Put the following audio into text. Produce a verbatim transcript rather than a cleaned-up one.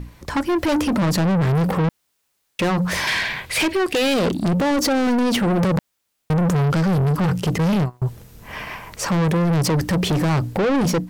턱앤 팬티 버전이 많이 고르죠. 새벽에 이 버전이 조금 더 많은 무언가가 있는 것 같기도 해요. 서울은 이제부터 비가 왔고 이제